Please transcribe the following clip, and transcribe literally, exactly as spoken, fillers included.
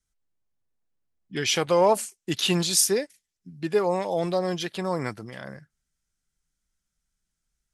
Yo, Shadow of ikincisi. Bir de onu, ondan öncekini oynadım yani.